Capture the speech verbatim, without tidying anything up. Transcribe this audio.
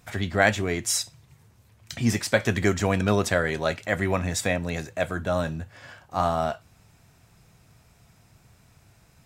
after he graduates, he's expected to go join the military like everyone in his family has ever done. Uh,